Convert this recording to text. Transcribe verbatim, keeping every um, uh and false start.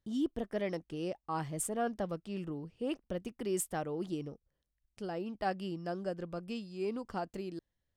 ಈ ಪ್ರಕರಣಕ್ಕೆ ಆ ಹೆಸರಾಂತ ವಕೀಲ್ರು ಹೇಗ್ ಪ್ರತಿಕ್ರಿಯಿಸ್ತಾರೋ ಏನೋ! ಕ್ಲೈಂಟ್ ಆಗಿ ನಂಗ್ ಅದ್ರ್ ಬಗ್ಗೆ ಏನೂ ಖಾತ್ರಿ ಇಲ್ಲ.